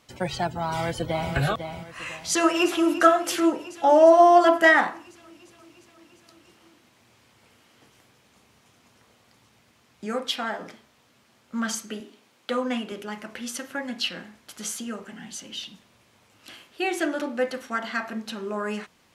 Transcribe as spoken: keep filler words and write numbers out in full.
for several hours a day. A day. So if you've gone through all of that, your child must be donated like a piece of furniture to the Sea Organization. Here's a little bit of what happened to Lori